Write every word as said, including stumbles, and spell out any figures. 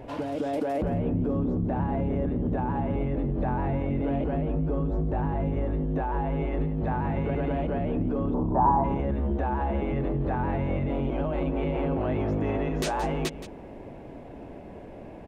Brain goes dying, dying, dying. Brain goes dying, dying, dying. Brain goes dying, dying, dying. And you ain't getting wasted inside.